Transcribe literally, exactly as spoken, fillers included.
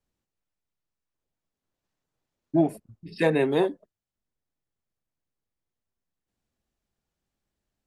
Bu bir sene mi?